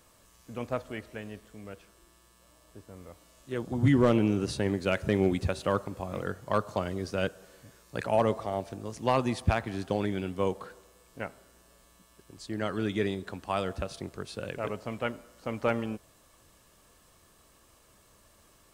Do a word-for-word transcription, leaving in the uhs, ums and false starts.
You don't have to explain it too much, this number. Yeah, we run into the same exact thing when we test our compiler, our Clang, is that like AutoConf, and a lot of these packages don't even invoke. Yeah. And so you're not really getting compiler testing per se. Yeah, but, but sometimes sometime in